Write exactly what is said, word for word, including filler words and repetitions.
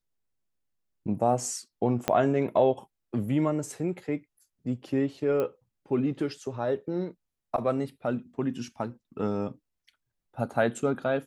Was und vor allen Dingen auch, wie man es hinkriegt, die Kirche politisch zu halten, aber nicht pal politisch pa äh, Partei zu ergreifen,